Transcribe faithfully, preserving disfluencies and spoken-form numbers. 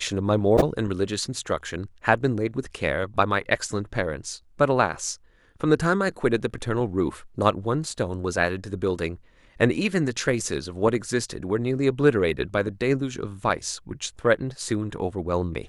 of my moral and religious instruction had been laid with care by my excellent parents, but alas, from the time I quitted the paternal roof, not one stone was added to the building, and even the traces of what existed were nearly obliterated by the deluge of vice which threatened soon to overwhelm me.